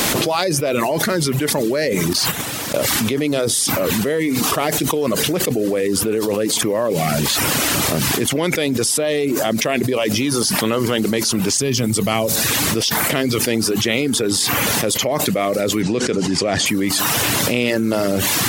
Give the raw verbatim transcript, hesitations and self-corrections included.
applies that in all kinds of different ways, uh, giving us uh, very practical and applicable ways that it relates to our lives. Uh, it's one thing to say, I'm trying to be like Jesus. It's another thing to make some decisions about the kinds of things that James has, has talked about as we've looked at it these last few weeks. And uh,